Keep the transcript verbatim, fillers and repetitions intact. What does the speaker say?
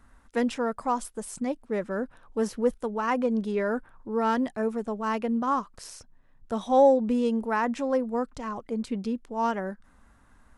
venture across the Snake River was with the wagon gear run over the wagon box, the whole being gradually worked out into deep water.